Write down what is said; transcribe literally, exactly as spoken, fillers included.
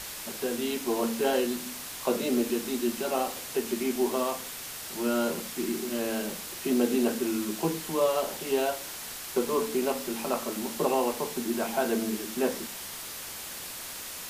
أساليب ووسائل قديمة جديدة جرى تجريبها وفي في مدينة القدس، وهي تدور في نفس الحلقة المفرغة وتصل إلى حالة من الإفلاس.